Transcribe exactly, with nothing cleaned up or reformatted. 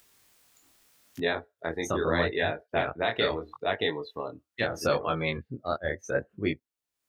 Yeah, I think Something you're right. like Yeah, that. that Yeah. that game So was that game was fun. yeah. So I mean, uh, like I said, we